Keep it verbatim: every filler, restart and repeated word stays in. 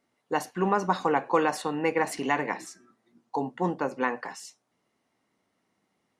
Las plumas bajo la cola son negras y largas, con puntas blancas.